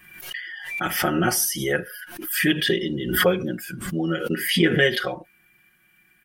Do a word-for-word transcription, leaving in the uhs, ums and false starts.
Afanassjew führte in den folgenden fünf Monaten vier Weltraum-